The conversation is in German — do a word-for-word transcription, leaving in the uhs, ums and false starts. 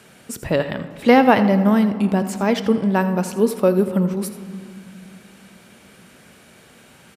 Pelham. Flair war in der neuen, über zwei Stunden langen Was los Folge von Who's